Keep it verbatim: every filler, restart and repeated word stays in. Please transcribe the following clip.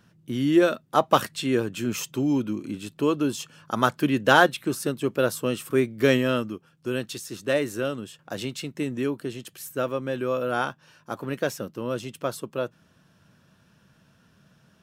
E a partir de um estudo e de toda a maturidade que o Centro de Operações foi ganhando durante esses dez anos, a gente entendeu que a gente precisava melhorar a comunicação. Então a gente passou para